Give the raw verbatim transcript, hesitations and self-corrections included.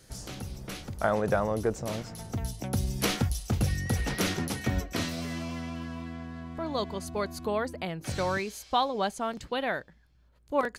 I only download good songs. For local sports scores and stories, follow us on Twitter. For